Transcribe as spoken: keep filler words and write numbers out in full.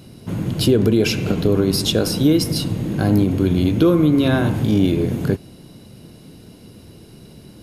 Те бреши, которые сейчас есть, они были и до меня, и